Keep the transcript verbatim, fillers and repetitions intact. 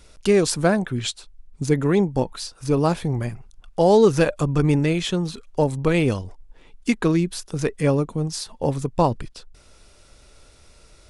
Chaos Vanquished, the Green Box, the Laughing Man, all the abominations of Baal eclipsed the eloquence of the pulpit.